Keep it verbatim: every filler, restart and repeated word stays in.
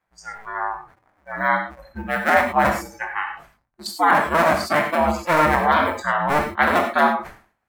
And they're great places to hang. As far as real estate goes here in Orangutan, I looked up